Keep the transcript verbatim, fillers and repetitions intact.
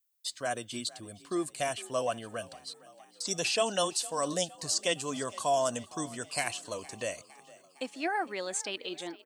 Strategies to improve cash flow on your rentals. See the show notes for a link to schedule your call and improve your cash flow today. If you're a real estate agent